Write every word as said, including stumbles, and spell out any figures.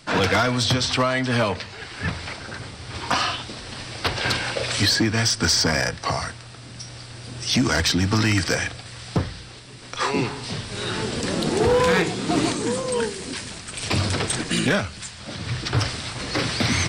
Look, I was just trying to help. You see, that's the sad part. You actually believe that. Yeah.